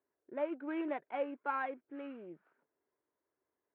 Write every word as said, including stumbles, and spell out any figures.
Lay green at A five, please.